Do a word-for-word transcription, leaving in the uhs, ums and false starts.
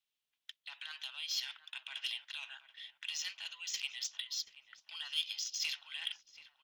La planta baixa, a part de l'entrada, presenta dues finestres, una d'elles circular.